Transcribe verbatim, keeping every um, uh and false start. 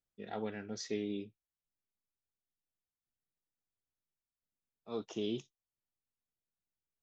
Ah, bueno, no sé. Ok.